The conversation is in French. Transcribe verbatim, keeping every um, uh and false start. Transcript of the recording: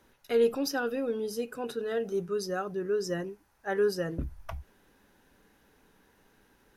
Elle est conservée au musée cantonal des beaux-arts de Lausanne, à Lausanne.